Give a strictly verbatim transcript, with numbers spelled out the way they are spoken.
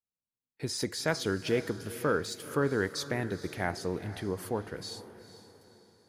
His successor Jacob the First further expanded the castle into a fortress.